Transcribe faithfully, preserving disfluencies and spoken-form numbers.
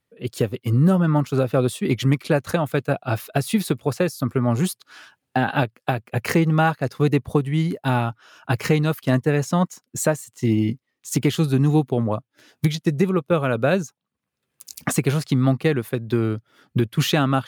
et qu'il y avait énormément de choses à faire dessus et que je m'éclaterais en fait à, à, à suivre ce process simplement juste à, à, à créer une marque, à trouver des produits, à, à créer une offre qui est intéressante. Ça, c'était, c'était quelque chose de nouveau pour moi. Vu que j'étais développeur à la base, c'est quelque chose qui me manquait, le fait de, de toucher un marché